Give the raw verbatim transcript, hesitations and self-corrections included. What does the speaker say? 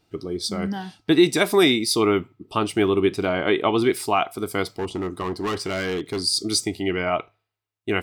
So, no. But it definitely sort of punched me a little bit today. I, I was a bit flat for the first portion of going to work today because I'm just thinking about, you know,